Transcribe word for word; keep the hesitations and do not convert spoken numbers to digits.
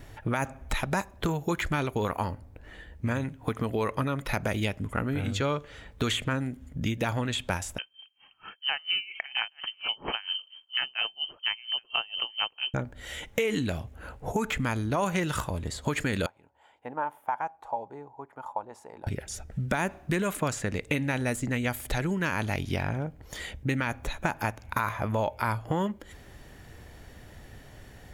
و تبعت حکم القرآن، من حکم قرآنم تبعیت میکنم. ببین اینجا دشمن دهانش بسته. الا حکم الله الخالص، حکم الهی، یعنی من فقط تابع حکم خالص الهی هستم. بعد بلا فاصله ان الذين يفترون علی بما تبعت اهواءهم